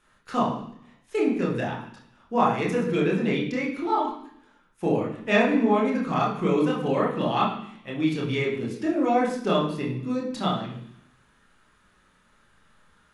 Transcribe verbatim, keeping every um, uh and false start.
Come, think of that. Why, it's as good as an eight-day clock. For every morning the cock crows at four o'clock, and we shall be able to stir our stumps in good time.